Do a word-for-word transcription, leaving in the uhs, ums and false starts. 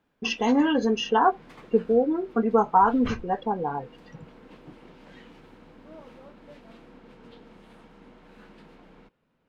Die Stängel sind schlaff, gebogen und überragen die Blätter leicht.